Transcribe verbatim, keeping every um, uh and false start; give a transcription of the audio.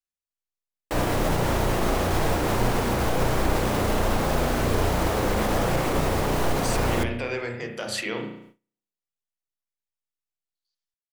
Se alimenta de vegetación.